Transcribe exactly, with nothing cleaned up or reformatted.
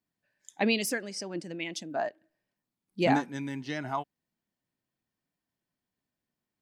I mean, it's certainly so into the mansion, but yeah. And then, and then Jen, how